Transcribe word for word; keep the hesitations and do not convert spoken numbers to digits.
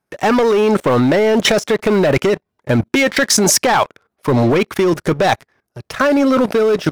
Emmeline from Manchester, Connecticut, and Beatrix and Scout from Wakefield, Quebec, a tiny little village